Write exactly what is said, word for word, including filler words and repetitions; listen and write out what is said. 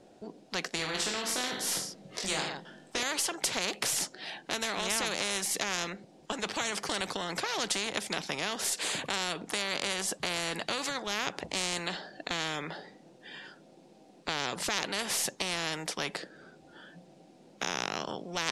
like the original sense. Yeah. yeah. There are some takes, and there also yeah. is, um, on the part of clinical oncology, if nothing else, uh, there is an overlap in um, uh, fatness and like uh, lack